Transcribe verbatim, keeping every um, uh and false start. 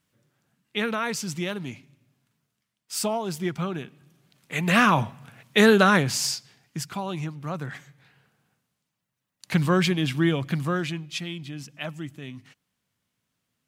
Ananias is the enemy. Saul is the opponent. And now, Ananias is calling him brother. Conversion is real. Conversion changes everything.